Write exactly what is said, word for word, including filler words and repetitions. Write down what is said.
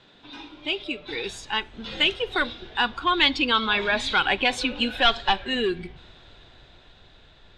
Thank you, Bruce. I, thank you for uh, commenting on my restaurant. I guess you, you felt a hoog.